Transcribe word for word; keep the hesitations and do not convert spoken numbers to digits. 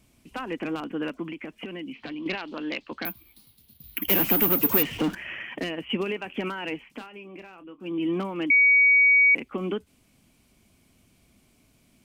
tale tra l'altro della pubblicazione di Stalingrado all'epoca era stato proprio questo, eh, si voleva chiamare Stalingrado, quindi il nome condotto